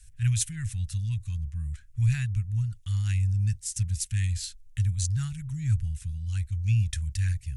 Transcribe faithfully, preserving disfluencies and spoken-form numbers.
and it was fearful to look on the brute, who had but one eye in the midst of his face, and it was not agreeable for the like of me to attack him.